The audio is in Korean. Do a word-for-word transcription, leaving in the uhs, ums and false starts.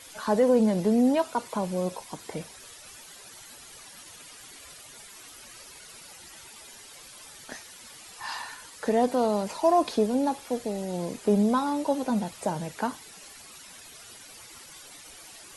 가지고 있는 능력 같아 보일 것 같아. 그래도 서로 기분 나쁘고 민망한 거보단 낫지 않을까?